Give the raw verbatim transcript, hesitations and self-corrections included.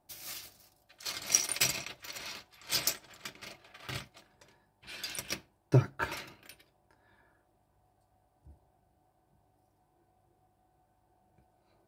Так.